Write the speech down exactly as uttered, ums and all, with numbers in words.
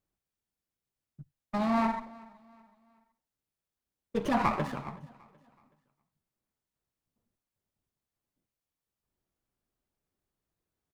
哦，就正好的时候。